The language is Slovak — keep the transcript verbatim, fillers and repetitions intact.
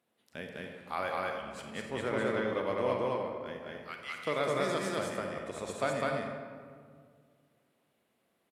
Hej, hej, ale, ale sa nepozerajú doľava doľava. Hej, hej. A nikto raz nezastane. To sa stane.